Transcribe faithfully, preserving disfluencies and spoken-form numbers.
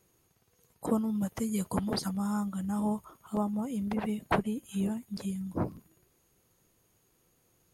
ko no mu mategeko mpuzamahanga naho habamo imbibi kuri iyo ngingo